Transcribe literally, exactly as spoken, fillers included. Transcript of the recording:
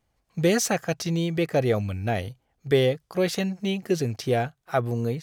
बे साखाथिनि बेकारियाव मोन्नाय बे क्रइसेन्टनि गोजोंथिया आबुङै